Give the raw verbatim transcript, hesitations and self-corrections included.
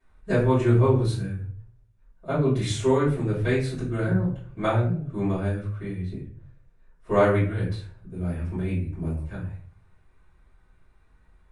Therefore Jehovah said, I will destroy from the face of the ground man whom I have created, for I regret that I have made mankind.